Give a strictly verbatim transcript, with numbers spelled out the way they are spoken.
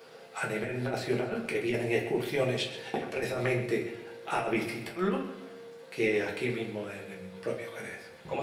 a nivel nacional, que vienen excursiones expresamente a visitarlo, que aquí mismo en el propio Jerez.